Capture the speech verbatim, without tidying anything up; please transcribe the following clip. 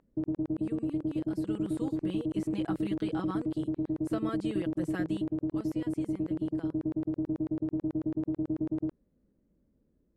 union کے اثر و رسوخ میں اس نے افریقی عوام کی سماجی و اقتصادی اور سیاسی زندگی کا